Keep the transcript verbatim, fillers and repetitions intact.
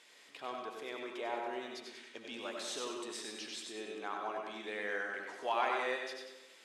come to family gatherings and be like so disinterested and not want to be there and quiet.